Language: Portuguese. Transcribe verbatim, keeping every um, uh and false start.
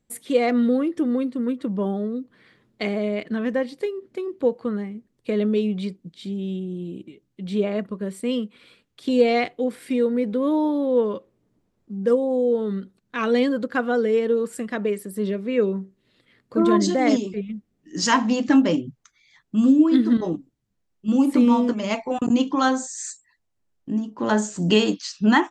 que é muito, muito, muito bom. É, na verdade, tem, tem um pouco, né? Que ele é meio de, de, de época, assim, que é o filme do, do A Lenda do Cavaleiro Sem Cabeça, você já viu? Com Ah, Johnny já vi, Depp? já vi também. Muito Uhum. bom, muito bom Sim, também. É com o Nicolas, Nicolas Gage, né?